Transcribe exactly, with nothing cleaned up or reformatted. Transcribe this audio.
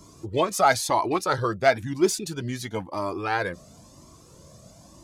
once I saw, once I heard that, if you listen to the music of uh, Aladdin,